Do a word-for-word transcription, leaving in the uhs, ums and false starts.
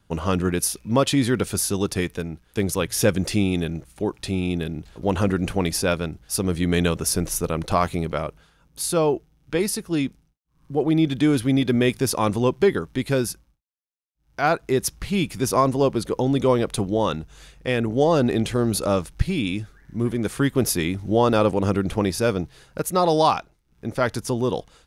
one hundred. It's much easier to facilitate than things like seventeen and fourteen and one hundred twenty-seven. Some of you may know the synths that I'm talking about. So basically, what we need to do is we need to make this envelope bigger, because at its peak, this envelope is only going up to one. And one, in terms of P, moving the frequency, one out of one hundred twenty-seven, that's not a lot. In fact, it's a little.